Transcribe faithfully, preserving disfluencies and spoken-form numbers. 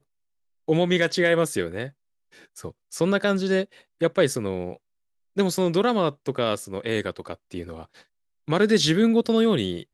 重みが違いますよね。そう。そんな感じで、やっぱりその、でもそのドラマとか、その映画とかっていうのは、まるで自分ごとのように